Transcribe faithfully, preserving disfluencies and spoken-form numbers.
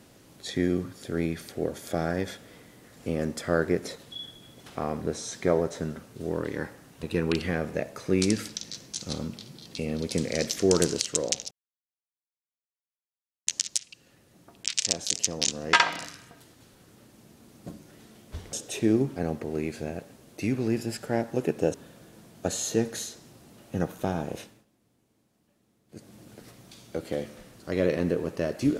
two, three, four, five, and target um, the skeleton warrior. Again, we have that cleave, um, and we can add four to this roll. Has to kill him, right? It's two. I don't believe that. Do you believe this crap? Look at this. A six and a five. Okay, I gotta end it with that. Do you?